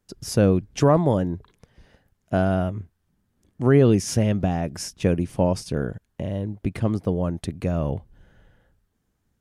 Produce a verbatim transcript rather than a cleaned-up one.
So Drumlin um, really sandbags Jodie Foster and becomes the one to go.